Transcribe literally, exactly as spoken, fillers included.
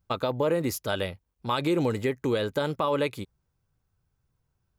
म्हाका बरें दिसतालें मागीर म्हणजे टुवॅल्तान पावलें की.